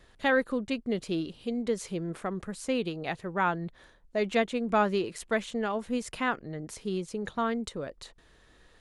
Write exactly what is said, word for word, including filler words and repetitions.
Clerical dignity hinders him from proceeding at a run, though judging by the expression of his countenance he is inclined to it.